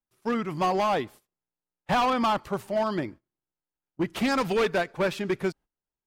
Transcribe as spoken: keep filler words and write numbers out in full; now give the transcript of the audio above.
fruit of my life? How am I performing? We can't avoid that question because